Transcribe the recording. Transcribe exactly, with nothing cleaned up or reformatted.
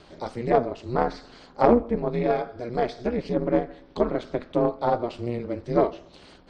afiliados más al último día del mes de diciembre con respecto a dos mil veintidós.